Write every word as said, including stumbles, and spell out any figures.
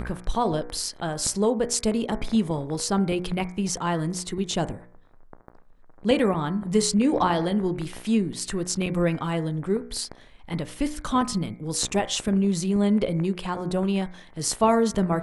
of polyps, a slow but steady upheaval will someday connect these islands to each other. Later on, this new island will be fused to its neighboring island groups, and a fifth continent will stretch from New Zealand and New Caledonia as far as the Marquesas